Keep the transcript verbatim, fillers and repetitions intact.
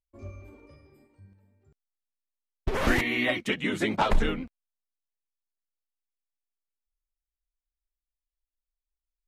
Created using Powtoon.